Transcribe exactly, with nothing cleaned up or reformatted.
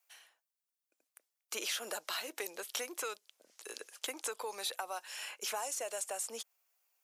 die ich schon dabei bin. Das klingt so, das klingt so komisch, aber ich weiß ja, dass das nicht